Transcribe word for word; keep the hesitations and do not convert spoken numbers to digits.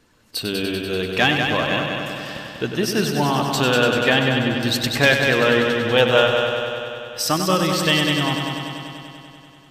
to the game player, but this is what uh, the game is to calculate whether somebody standing on